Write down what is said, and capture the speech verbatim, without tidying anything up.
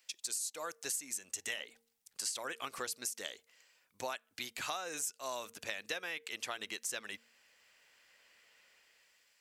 to start the season today, to start it on Christmas Day. But because of the pandemic and trying to get seventy